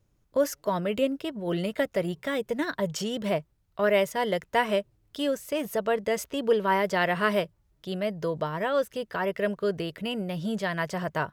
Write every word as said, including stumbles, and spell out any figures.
उस कॉमेडियन के बोलने का तरीका इतना अजीब है और ऐसा लगता है कि उससे ज़बरदस्ती बुलवाया जा रहा है कि मैं दोबारा उसके कार्यक्रम को देखने नहीं जाना चाहता।